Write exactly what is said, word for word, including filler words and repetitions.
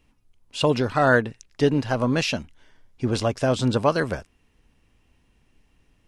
Soldier Hard didn't have a mission. He was like thousands of other vets.